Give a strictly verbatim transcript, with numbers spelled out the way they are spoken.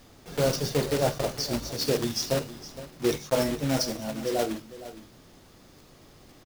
que hace ser de la fracción socialista del Frente Nacional de la Vida.